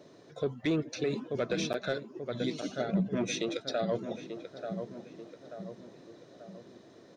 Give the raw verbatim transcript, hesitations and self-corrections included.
ko Brinkley badashaka yitwara nk'umushinjacyaha w'ukuri.